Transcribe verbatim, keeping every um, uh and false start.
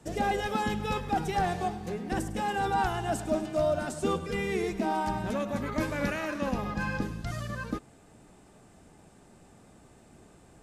Ya llegó el compa Chepo en las caravanas con toda su clica. Saludos para mi compa Berardo.